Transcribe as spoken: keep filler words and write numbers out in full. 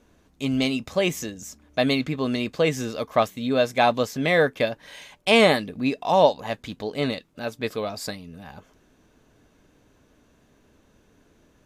in many places, by many people in many places across the U S, God bless America, and we all have people in it. That's basically what I was saying. Uh,